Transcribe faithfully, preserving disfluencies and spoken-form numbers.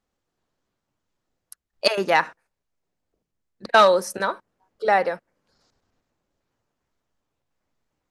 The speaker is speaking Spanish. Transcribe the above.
Ella, Rose, ¿no? Claro.